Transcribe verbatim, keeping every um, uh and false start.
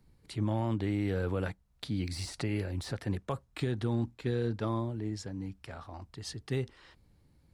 effectivement des euh, voilà qui existaient à une certaine époque, donc euh, dans les années quarante. Et c'était